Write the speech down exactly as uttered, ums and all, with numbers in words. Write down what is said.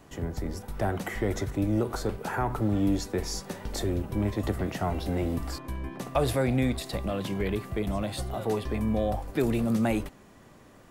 opportunities. Dan creatively looks at how can we use this to meet a different child's needs. I was very new to technology, really, being honest. I've always been more building and make.